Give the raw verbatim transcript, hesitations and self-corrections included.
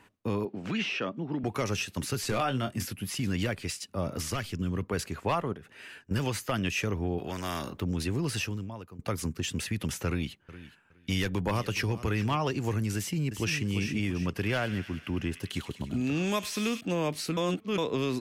вища, ну, грубо кажучи, там соціальна, інституційна якість західноєвропейських варварів, не в останню чергу вона тому з'явилася, що вони мали контакт з античним світом старий. І якби багато чого переймали і в організаційній площині, і в матеріальній культурі, і в таких от моментах. Абсолютно, абсолютно.